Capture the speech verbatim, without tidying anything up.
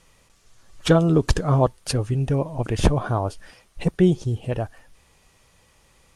John looked out the window of the show house, happy he had a